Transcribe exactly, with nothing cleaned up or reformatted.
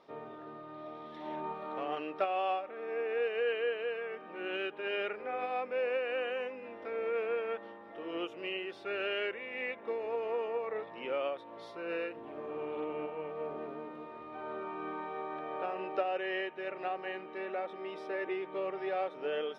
Cantare eternamente tus misericordias, Señor. Cantaré eternamente las misericordias del